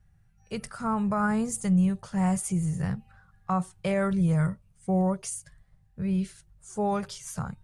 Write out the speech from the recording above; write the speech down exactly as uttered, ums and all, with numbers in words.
It combines the new classicism of earlier works with folk song.